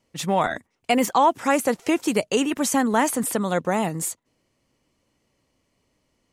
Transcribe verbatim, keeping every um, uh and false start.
more. And is all priced at fifty to eighty percent less than similar brands.